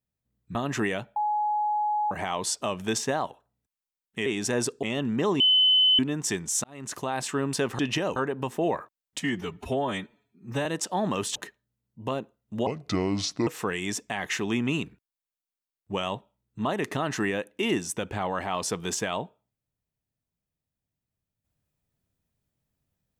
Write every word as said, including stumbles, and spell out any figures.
Mondria, house of the cell. It is as and millions of students in science classrooms have heard, Joe heard it before, to the point that it's almost. But what, what does the phrase actually mean? Well, mitochondria is the powerhouse of the cell.